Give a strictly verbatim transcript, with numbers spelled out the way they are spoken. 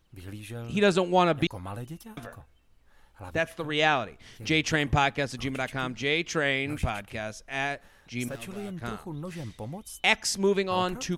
He doesn't want to be. That's the reality. J Train Podcast at gmail dot com. J Train Podcast at gmail dot com. X moving on to